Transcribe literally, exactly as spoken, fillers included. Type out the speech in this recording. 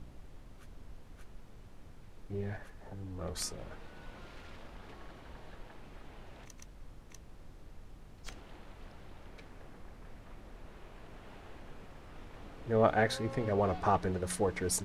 Yeah, Hermosa. You know what? I actually think I want to pop into the fortress